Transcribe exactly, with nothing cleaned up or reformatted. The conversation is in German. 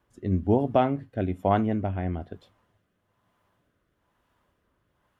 In Burbank, Kalifornien beheimatet.